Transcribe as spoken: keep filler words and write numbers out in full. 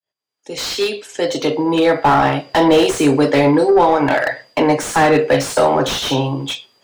The sheep fidgeted nearby, uneasy with their new owner and excited by so much change.